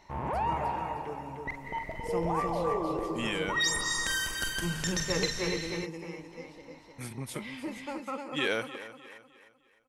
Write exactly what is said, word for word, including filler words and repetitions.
So much. Yeah. Yeah.